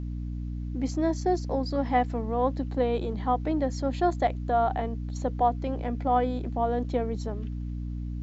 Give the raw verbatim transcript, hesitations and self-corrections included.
Businesses also have a role to play in helping the social sector and supporting employee volunteerism.